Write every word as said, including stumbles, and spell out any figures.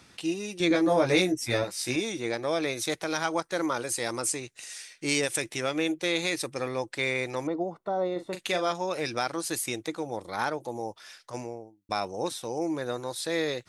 Aquí llegando a Valencia, sí, llegando a Valencia están las aguas termales, se llama así, y efectivamente es eso, pero lo que no me gusta de eso es que abajo el barro se siente como raro, como, como baboso, húmedo, no sé,